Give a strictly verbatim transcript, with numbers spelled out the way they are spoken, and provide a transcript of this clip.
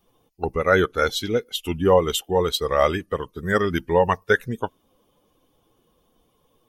Operaio tessile, studiò alle scuole serali per ottenere il diploma tecnico